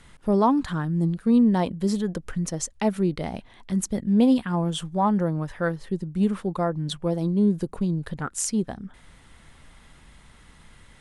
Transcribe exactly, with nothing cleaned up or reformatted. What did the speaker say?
For a long time, the Green Knight visited the princess every day and spent many hours wandering with her through the beautiful gardens where they knew the queen could not see them.